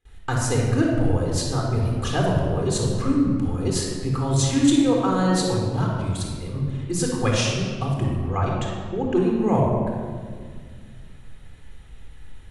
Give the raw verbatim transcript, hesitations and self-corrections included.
I say good boys, not merely clever boys or prudent boys, because using your eyes or not using them is a question of doing right or doing wrong.